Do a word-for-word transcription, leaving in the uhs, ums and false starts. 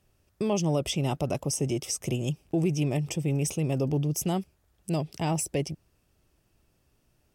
Možno lepší nápad ako sedieť v skrini. Uvidíme, čo vymyslíme do budúcna. No a späť